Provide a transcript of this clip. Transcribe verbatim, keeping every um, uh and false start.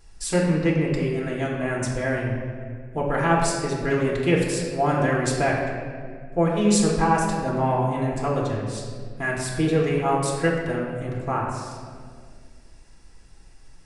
certain dignity in the young man's bearing, or perhaps his brilliant gifts won their respect, for he surpassed them all in intelligence, and speedily outstripped them in class.